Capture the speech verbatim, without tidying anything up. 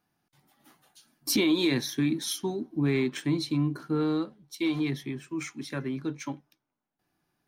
剑叶水苏为唇形科剑叶水苏属下的一个种。